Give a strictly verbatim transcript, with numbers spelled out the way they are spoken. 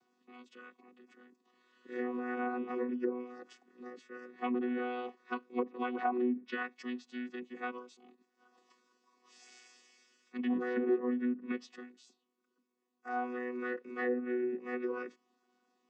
That's Jack on the train. Yeah, man, I don't know much. That's right. How many, uh, how, what, like, how many Jack drinks do you think you have or something? And do you, or do you mix drinks? I mean, maybe, maybe like